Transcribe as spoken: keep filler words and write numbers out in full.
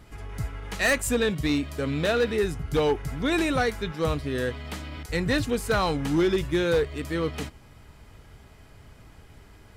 Excellent beat. The melody is dope. Really like the drums here. And this would sound really good if it was